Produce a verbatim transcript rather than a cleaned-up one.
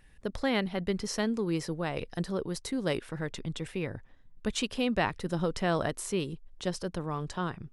The plan had been to send Louise away until it was too late for her to interfere, but she came back to the hotel at C just at the wrong time.